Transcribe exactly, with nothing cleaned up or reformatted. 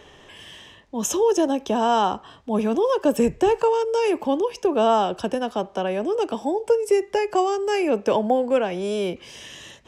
もうそうじゃなきゃもう世の中絶対変わんないよ、この人が勝てなかったら世の中本当に絶対変わんないよって思うぐらい